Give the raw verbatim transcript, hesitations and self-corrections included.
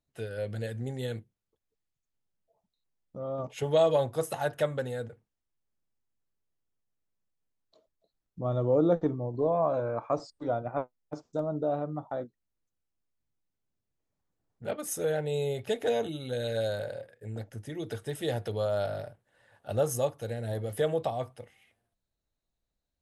بني ادمين ياما. اه. شوف بقى بقى انقذت حياة كام بني ادم. ما انا بقول لك الموضوع آه، حاسه يعني حاسس الزمن ده اهم حاجه. لا بس يعني كده كده ال- انك تطير وتختفي هتبقى ألذ اكتر، يعني هيبقى فيها متعة اكتر.